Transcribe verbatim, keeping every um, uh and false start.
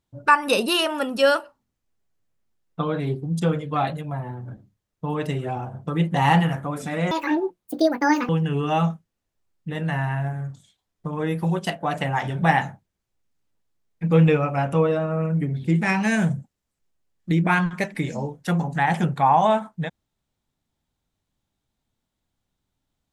Banh vậy với em mình chưa? Tôi thì cũng chơi như vậy, nhưng mà tôi thì ờ, tôi biết đá nên là tôi sẽ Còn skill của tôi là tôi nữa, nên là tôi không có chạy qua chạy lại giống bạn. Tôi nửa và tôi ờ, dùng kỹ năng á, đi băng các kiểu trong bóng đá thường có á. Nếu